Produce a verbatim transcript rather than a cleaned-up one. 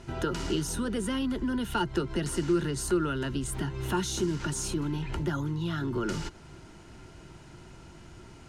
Il suo design non è fatto per sedurre solo alla vista, fascino e passione da ogni angolo.